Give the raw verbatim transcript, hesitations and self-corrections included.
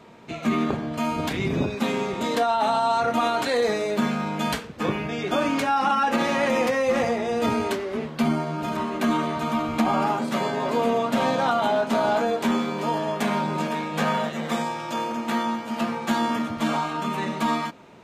মাঝে বন্দী হইয়া রে আসনে রাজার